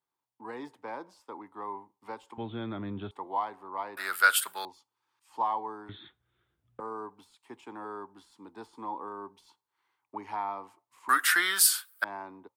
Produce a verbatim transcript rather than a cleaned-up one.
raised beds that we grow vegetables in. I mean, just a wide variety of vegetables, flowers, herbs, kitchen herbs, medicinal herbs. We have fruit trees and